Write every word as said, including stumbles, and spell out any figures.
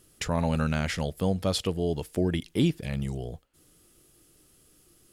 Toronto International Film Festival, the forty-eighth annual